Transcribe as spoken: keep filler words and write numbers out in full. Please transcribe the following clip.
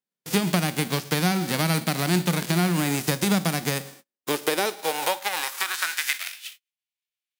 para que Cospedal llevara al Parlamento Regional una iniciativa para que Cospedal convoque elecciones anticipadas.